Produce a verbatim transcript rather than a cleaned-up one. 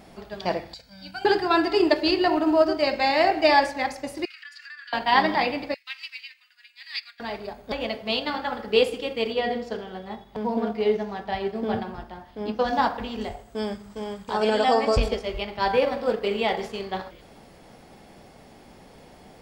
Correct. இவங்களுக்கு வந்துட்டு இந்த ஃபீல்ட்ல விடும்போது தே வேர் they are specific interest talent identify பண்ணி வெளிய கொண்டு வரீங்கன்னு ஐ காட் an ஐடியா. எனக்கு மெயினா வந்து அவனுக்கு பேசிக்கே தெரியாதுன்னு சொல்லலங்க. ஹோம்வொர்க் எழுத மாட்டான், எதுவும் பண்ண மாட்டான். இப்போ வந்து அப்படி இல்ல. அவனோட ஹோம்வொர்க் எனக்கு அதே வந்து ஒரு பெரிய அதிசயம் தான்.